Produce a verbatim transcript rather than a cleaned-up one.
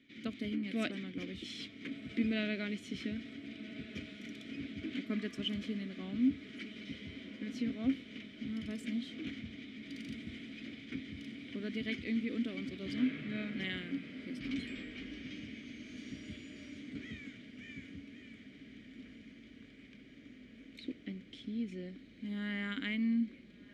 Doch, der hing jetzt Boah, zweimal, glaube ich. Ich bin mir leider gar nicht sicher. Er kommt jetzt wahrscheinlich hier in den Raum. Jetzt hier rauf? Ja, weiß nicht. Oder direkt irgendwie unter uns oder so. Ja. Naja, hier ist noch. So ein Käse. Ja, ja, ein...